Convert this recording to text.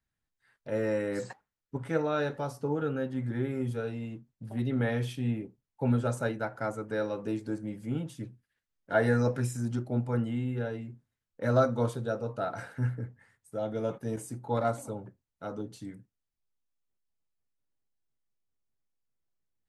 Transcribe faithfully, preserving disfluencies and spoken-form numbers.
É, porque ela é pastora, né, de igreja e vira e mexe, como eu já saí da casa dela desde dois mil e vinte, aí ela precisa de companhia e ela gosta de adotar, sabe? Ela tem esse coração adotivo.